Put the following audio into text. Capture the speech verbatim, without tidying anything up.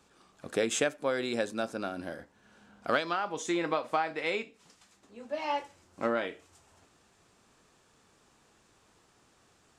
Okay, Chef Boyardee has nothing on her. All right, Mom, we'll see you in about five to eight. You bet. All right.